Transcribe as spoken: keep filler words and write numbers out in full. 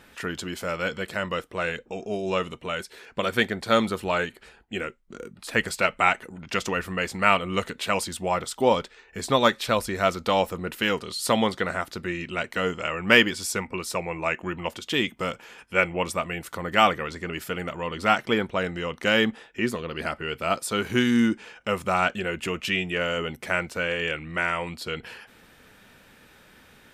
True, to be fair, they they can both play all, all over the place. But I think in terms of, like, you know, take a step back just away from Mason Mount and look at Chelsea's wider squad, it's not like Chelsea has a dearth of midfielders. Someone's going to have to be let go there. And maybe it's as simple as someone like Ruben Loftus-Cheek, but then what does that mean for Conor Gallagher? Is he going to be filling that role exactly and playing the odd game? He's not going to be happy with that. So who of that, you know, Jorginho and Kante and Mount and